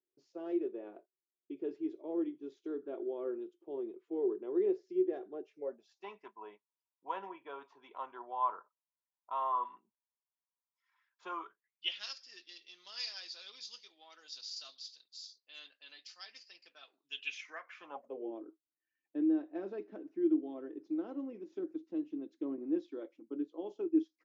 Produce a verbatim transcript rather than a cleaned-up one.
side of that because he's already disturbed that water and it's pulling it forward. Now we're going to see that much more distinctively when we go to the underwater. Um, so you have to, in my eyes, I always look at water as a substance, and, and I try to think about the disruption of the water. And that as I cut through the water, it's not only the surface tension that's going in this direction, but it's also this